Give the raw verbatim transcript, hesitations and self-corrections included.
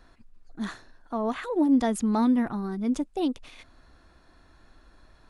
Oh, how one does maunder on, and to think